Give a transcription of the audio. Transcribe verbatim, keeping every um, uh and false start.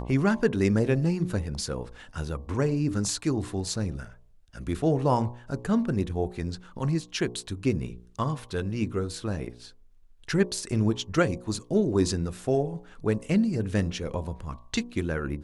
He rapidly made a name for himself as a brave and skillful sailor, and before long accompanied Hawkins on his trips to Guinea after Negro slaves. Trips in which Drake was always in the fore when any adventure of a particularly